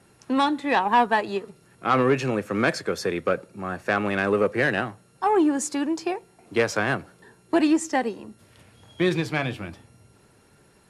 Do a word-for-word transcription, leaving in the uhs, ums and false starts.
Montreal. How about you? I'm originally from Mexico City, but my family and I live up here now. Oh, are you a student here? Yes, I am. What are you studying? Business management.